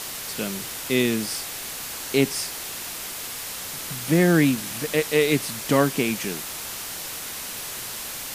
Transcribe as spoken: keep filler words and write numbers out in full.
system is it's very it's Dark Ages.